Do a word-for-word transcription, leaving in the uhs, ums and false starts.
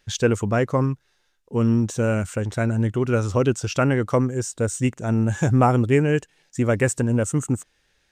Stelle vorbeikommen. Und äh, vielleicht eine kleine Anekdote, dass es heute zustande gekommen ist, das liegt an Maren Renelt. Sie war gestern in der fünften